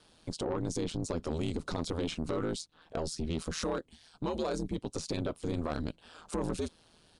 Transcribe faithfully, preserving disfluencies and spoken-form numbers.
Thanks to organizations like the League of Conservation Voters, L C V for short, mobilizing people to stand up for the environment. For over fifty